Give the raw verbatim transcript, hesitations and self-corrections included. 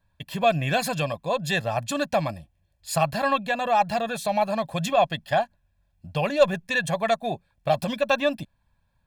ଦେଖିବା ନିରାଶାଜନକ ଯେ ରାଜନେତାମାନେ ସାଧାରଣ ଜ୍ଞାନର ଆଧାରରେ ସମାଧାନ ଖୋଜିବା ଅପେକ୍ଷା ଦଳୀୟ ଭିତ୍ତିରେ ଝଗଡ଼ାକୁ ପ୍ରାଥମିକତା ଦିଅନ୍ତି।